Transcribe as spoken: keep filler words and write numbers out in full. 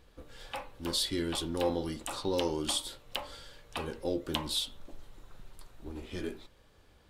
This here is a normally closed, and it opens when you hit it.